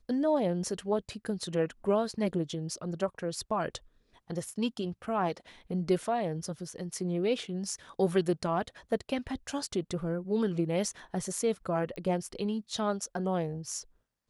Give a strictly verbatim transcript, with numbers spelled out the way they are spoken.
annoyance at what he considered gross negligence on the doctor's part, and a sneaking pride in defiance of his insinuations over the thought that Kemp had trusted to her womanliness as a safeguard against any chance annoyance.